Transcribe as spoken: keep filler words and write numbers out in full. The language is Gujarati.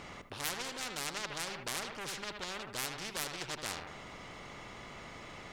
ભાવેના નાના ભાઈ બાલકૃષ્ણ પણ ગાંધીવાદી હતા.